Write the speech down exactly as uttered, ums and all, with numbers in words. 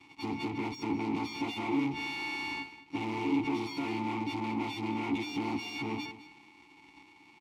I pozostaje nam tyle masy, nie ma